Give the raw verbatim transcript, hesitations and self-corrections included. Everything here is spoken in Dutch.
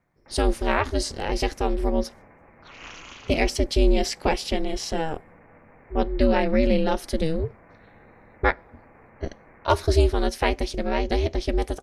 zo'n vraag. Dus hij zegt dan bijvoorbeeld, de eerste genius question is, uh, what do I really love to do? Maar uh, afgezien van het feit dat je, erbij, dat je met het